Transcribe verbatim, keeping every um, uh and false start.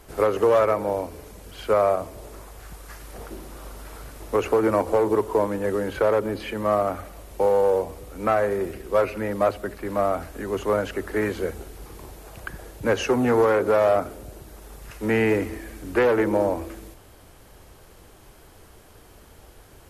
Razgovaramo sa gospodinom Holbrookom i njegovim saradnicima o najvažnijim aspektima jugoslovenske krize. Nesumnjivo je da mi delimo